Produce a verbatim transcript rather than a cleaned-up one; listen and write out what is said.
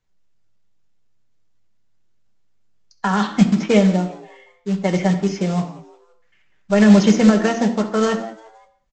Ah, entiendo. Interesantísimo. Bueno, muchísimas gracias por todo esto.